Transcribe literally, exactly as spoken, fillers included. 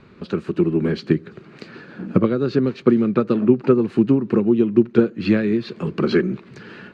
el nostre futur domèstic. A vegades hem experimentat el dubte del futur, però avui el dubte ja és el present.